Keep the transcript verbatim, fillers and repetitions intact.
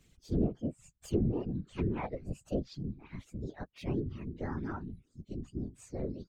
She waited two men come out of the station after the up train had gone on. He continued slowly.